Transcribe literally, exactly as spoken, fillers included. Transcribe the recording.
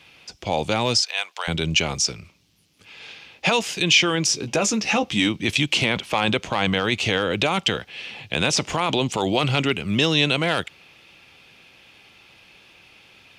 Paul Vallis and Brandon Johnson. Health insurance doesn't help you if you can't find a primary care doctor, and that's a problem for one hundred million Americans.